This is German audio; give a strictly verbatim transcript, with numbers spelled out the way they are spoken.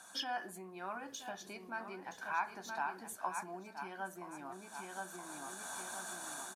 Unter Seigniorage versteht man den Ertrag des Staates aus monetärer Seignior.